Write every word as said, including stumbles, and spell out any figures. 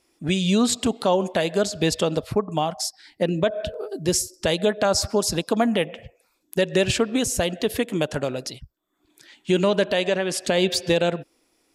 We used to count tigers based on the food marks, and but this Tiger Task Force recommended that there should be a scientific methodology. You know, the tiger has stripes, there are